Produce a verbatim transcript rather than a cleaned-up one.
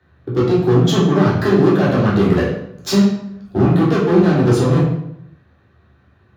பத்தி கொஞ்சம் கூட அக்கறையே காட்ட மாட்டேங்கிற. ச்சே, உன்கிட்ட போய் நான் இத சொன்னேன்.